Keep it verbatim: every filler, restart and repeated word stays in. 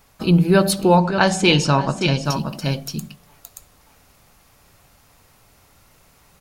In Würzburg als Seelsorger tätig.